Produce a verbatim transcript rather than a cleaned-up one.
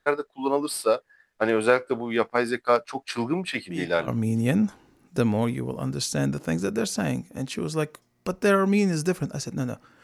kullanılırsa, hani özellikle bu yapay zeka çok çılgın bir şekilde Be ilerliyor. Armenian, the more you will understand the things that they're saying. And she was like, but their Armenian is different. I said, no, no.